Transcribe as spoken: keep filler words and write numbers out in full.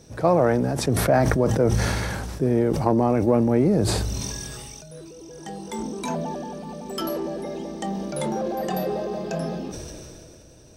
color, and that's in fact what the, the harmonic runway is.